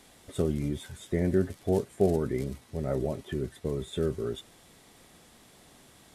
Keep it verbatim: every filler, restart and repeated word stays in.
also use standard port forwarding when I want to expose servers.